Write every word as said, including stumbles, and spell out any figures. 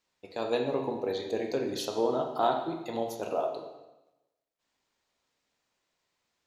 Vennero compresi i territori di Savona, Acqui e Monferrato.